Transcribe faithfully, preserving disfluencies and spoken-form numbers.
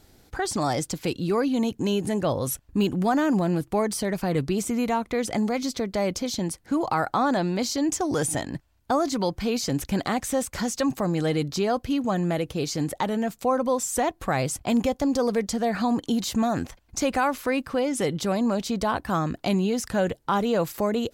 Personalized to fit your unique needs and goals. Meet one-on-one with board-certified obesity doctors and registered dietitians who are on a mission to listen. Eligible patients can access custom-formulated G L P one medications at an affordable set price and get them delivered to their home each month. Take our free quiz at join mochi dot com and use code audio forty